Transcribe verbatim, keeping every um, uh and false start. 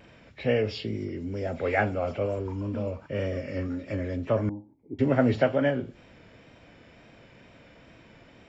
y muy apoyando a todo el mundo eh, en, en el entorno. Hicimos amistad con él.